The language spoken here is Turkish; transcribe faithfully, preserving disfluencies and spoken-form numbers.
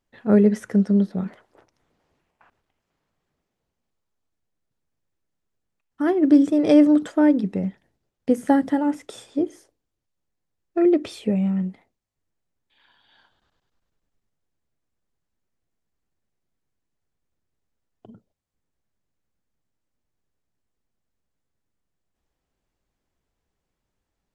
Öyle bir sıkıntımız var. Hayır, bildiğin ev mutfağı gibi. Biz zaten az kişiyiz. Öyle pişiyor yani.